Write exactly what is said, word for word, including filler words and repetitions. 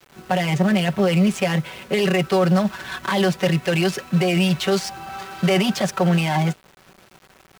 para de esa manera poder iniciar el retorno a los territorios de dichos, de dichas comunidades.